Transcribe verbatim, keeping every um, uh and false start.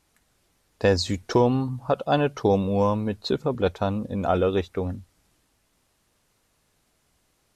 Der Südturm hat eine Turmuhr mit Zifferblättern in alle Richtungen.